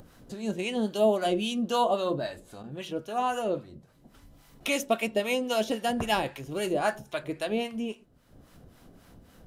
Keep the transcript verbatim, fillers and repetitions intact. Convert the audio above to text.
Io se io non trovo l'hai vinto, avevo perso. Invece l'ho trovato e avevo vinto. Che spacchettamento, lasciate tanti like. Se volete altri spacchettamenti